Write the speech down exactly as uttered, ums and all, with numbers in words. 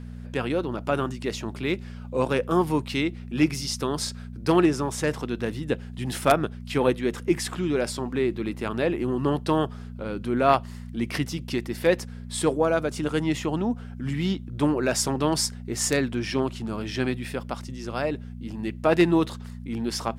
période, on n'a pas d'indication clé, aurait invoqué l'existence dans les ancêtres de David d'une femme qui aurait dû être exclue de l'assemblée de l'Éternel, et on entend euh, de là les critiques qui étaient faites. Ce roi-là va-t-il régner sur nous? Lui dont l'ascendance est celle de gens qui n'auraient jamais dû faire partie d'Israël, il n'est pas des nôtres, il ne sera